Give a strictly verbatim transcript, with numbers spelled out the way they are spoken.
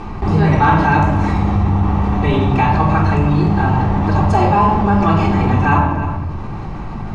เป็นไงบ้างครับในการเข้าพักครั้งนี้ประทับใจบ้างมากน้อยแค่ไหนนะครับ